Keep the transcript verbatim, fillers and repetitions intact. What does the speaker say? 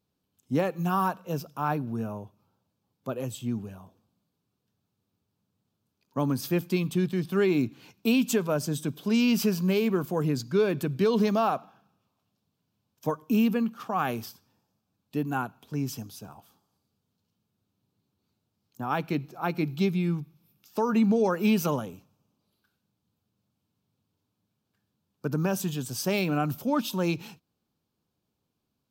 Yet not as I will, but as you will. Romans fifteen, two through three. Each of us is to please his neighbor for his good, to build him up. For even Christ did not please himself. Now, I could, I could give you thirty more easily. But the message is the same. And unfortunately,